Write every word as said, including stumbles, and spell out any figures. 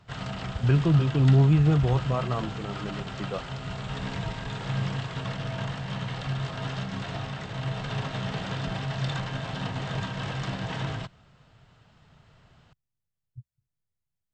बिल्कुल, बिल्कुल, मूवीज़ में बहुत बार नाम सुना हमने मिर्ची का।